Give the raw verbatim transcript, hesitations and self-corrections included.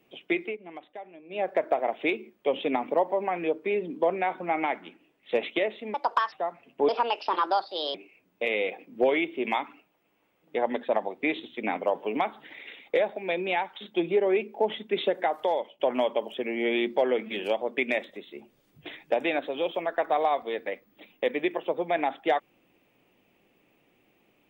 στο σπίτι να μας κάνουν μια καταγραφή των συνανθρώπων μας οι οποίοι μπορεί να έχουν ανάγκη. Σε σχέση με το Πάσχα που είχαμε ξαναδώσει ε, βοήθημα, είχαμε ξαναβοηθήσει στους συνανθρώπους μας, έχουμε μια αύξηση του γύρω είκοσι τοις εκατό στο Νότο, όπως υπολογίζω, έχω την αίσθηση. Δηλαδή να σας δώσω να καταλάβετε, επειδή προσπαθούμε να φτιάξουμε